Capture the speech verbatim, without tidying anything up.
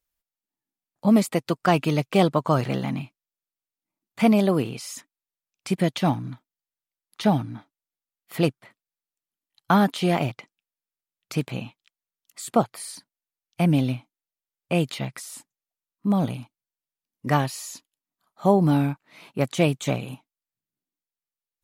Omistettu kaikille kelpokoirilleni. Penny Louise, Tipper John, John, Flip, Archie ja Ed, Tippy, Spots, Emily, Ajax, Molly, Gus, Homer ja J J.